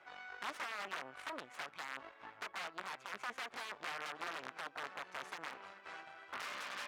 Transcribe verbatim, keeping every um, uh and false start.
感謝愛用，歡迎收聽。不過以下請先收聽由劉耀玲報告國際新聞。